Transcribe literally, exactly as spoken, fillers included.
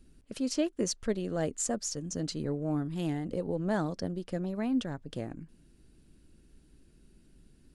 If you take this pretty light substance into your warm hand, it will melt and become a raindrop again.